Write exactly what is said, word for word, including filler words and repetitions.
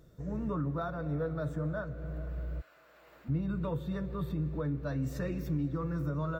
Segundo lugar a nivel nacional, mil doscientos cincuenta y seis millones de dólares.